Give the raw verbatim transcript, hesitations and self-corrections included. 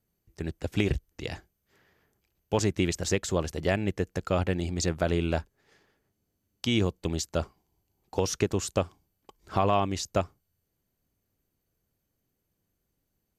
kehittynyttä flirttiä, positiivista seksuaalista jännitettä kahden ihmisen välillä, kiihottumista, kosketusta, halaamista,